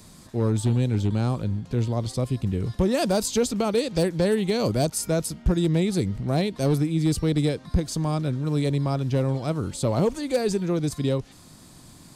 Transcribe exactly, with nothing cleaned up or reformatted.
or zoom in or zoom out, and there's a lot of stuff you can do. But yeah, that's just about it. There, there you go. That's that's pretty amazing, right? That was the easiest way to get Pixelmon and really any mod in general ever. So I hope that you guys enjoyed this video.